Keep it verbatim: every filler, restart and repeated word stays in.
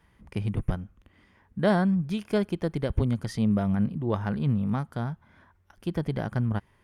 kehidupan. Dan jika kita tidak punya keseimbangan dua hal ini, maka kita tidak akan meraih